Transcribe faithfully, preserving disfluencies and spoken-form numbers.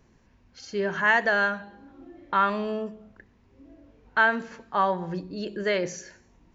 She had an enough of this.